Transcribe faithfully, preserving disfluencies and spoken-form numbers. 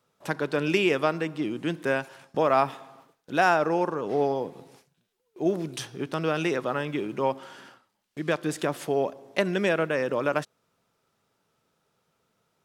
Tack att du är en levande Gud. Du är inte bara läror och ord, utan du är en levande Gud. Och vi ber att vi ska få ännu mer av dig idag. Lära